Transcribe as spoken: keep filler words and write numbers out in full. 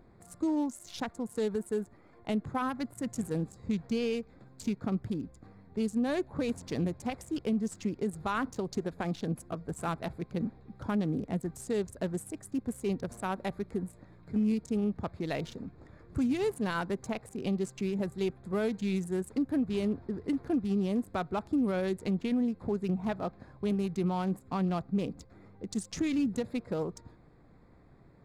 schools, shuttle services, and private citizens who dare to compete. There's no question the taxi industry is vital to the functions of the South African economy, as it serves over sixty percent of South Africa's commuting population. For years now, the taxi industry has left road users inconven- inconvenienced by blocking roads and generally causing havoc when their demands are not met. It is truly difficult